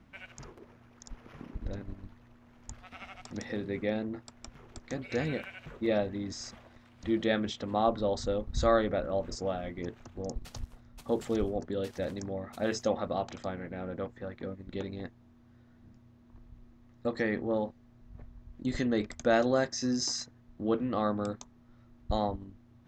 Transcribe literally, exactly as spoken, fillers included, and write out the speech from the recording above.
Then let me hit it again. God dang it. Yeah, these do damage to mobs also. Sorry about all this lag. It won't. Hopefully it won't be like that anymore. I just don't have Optifine right now and I don't feel like going and getting it. Okay, well, you can make battle axes, wooden armor, um,